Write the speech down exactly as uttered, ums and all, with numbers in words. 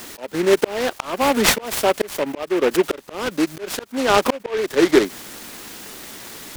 અભિનેતાએ આવા વિશ્વાસ સાથે સંવાદો રજૂ કરતા દિગ્દર્શકની આંખો પોળી થઈ ગઈ.